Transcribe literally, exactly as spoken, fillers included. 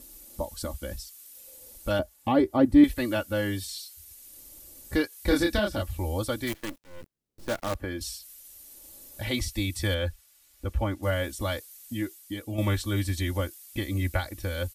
box office. But I, I do think that those, because it does have flaws, I do think the setup is hasty to the point where it's like you it almost loses you, but getting you back to